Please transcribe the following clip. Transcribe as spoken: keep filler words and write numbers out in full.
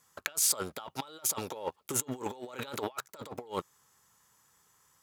संताप मारला सामको तुजो भुरगो वर्गांत वागता तो पळोवन.